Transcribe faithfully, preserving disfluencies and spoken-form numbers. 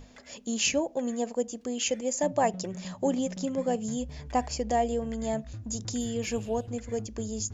И еще у меня вроде бы еще две собаки, улитки, муравьи, так все далее у меня, дикие животные вроде бы есть,